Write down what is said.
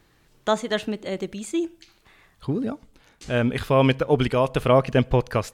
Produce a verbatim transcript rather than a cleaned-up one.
dass ich mit äh, dabei sein. Cool, ja. Ähm, ich fange mit der obligaten Frage in diesem Podcast